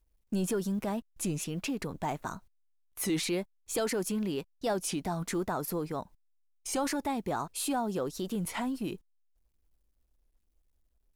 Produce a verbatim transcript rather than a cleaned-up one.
你就应该进行这种拜访。此时，销售经理要起到主导作用，销售代表需要有一定参与。